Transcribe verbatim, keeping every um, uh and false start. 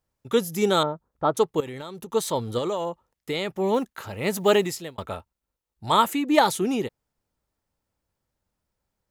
उगच दिना ताचो परिणाम तुका समजलो तें पळोवन खरेंच बरें दिसलें म्हाका. माफी बी आसूं दी रे.